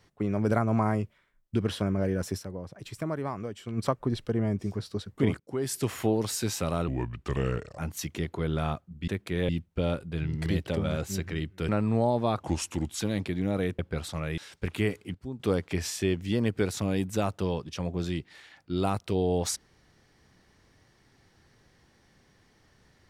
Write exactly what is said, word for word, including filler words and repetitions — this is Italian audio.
quindi non vedranno mai due persone magari la stessa cosa, e ci stiamo arrivando, eh, ci sono un sacco di esperimenti in questo settore. Quindi questo forse sarà il web tre anziché quella bit che è deep del cripto, metaverse, cripto, una nuova costruzione anche di una rete personalizzata, perché il punto è che se viene personalizzato, diciamo così, lato